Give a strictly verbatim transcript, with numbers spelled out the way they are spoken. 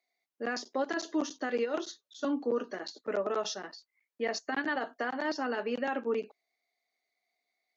Les potes posteriors són curtes però grosses i estan adaptades a la vida arborícola.